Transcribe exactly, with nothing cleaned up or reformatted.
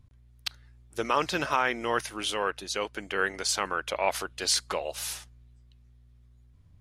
The Mountain High North Resort is open during the summer to offer disc golf.